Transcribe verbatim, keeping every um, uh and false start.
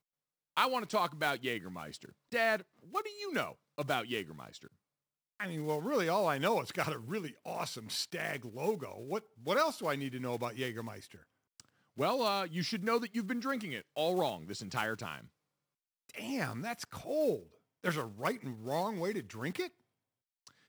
I want to talk about Jägermeister. Dad, what do you know about Jägermeister? I mean, well, really, all I know, it's got a really awesome stag logo. What what else do I need to know about Jägermeister? Well, uh, you should know that you've been drinking it all wrong this entire time. Damn, that's cold. There's a right and wrong way to drink it?